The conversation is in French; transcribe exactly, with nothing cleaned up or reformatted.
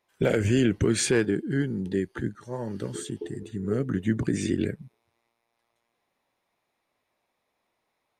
La ville possède une des plus grandes densités d'immeubles du Brésil.